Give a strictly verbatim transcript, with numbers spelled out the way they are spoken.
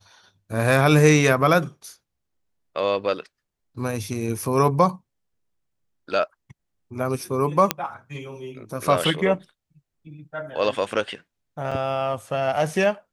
آه، هل هي بلد؟ اه بلد. ماشي، في أوروبا؟ لا. لا مش في أوروبا. طب في لا مش في أفريقيا؟ اوروبا. ولا في افريقيا. آه في آسيا؟